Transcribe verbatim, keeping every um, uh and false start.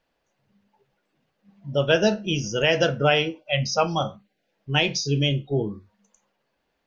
The weather is rather dry and summer nights remain cool.